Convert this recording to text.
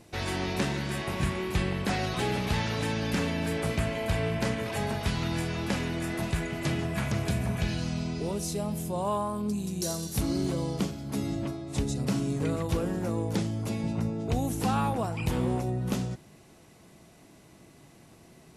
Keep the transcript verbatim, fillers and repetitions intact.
我像风一样自由，就像你的温柔无法挽留。